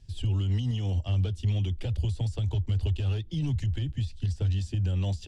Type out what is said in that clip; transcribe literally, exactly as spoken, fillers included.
Sur le Mignon, un bâtiment de quatre cent cinquante mètres carrés inoccupé puisqu'il s'agissait d'un ancien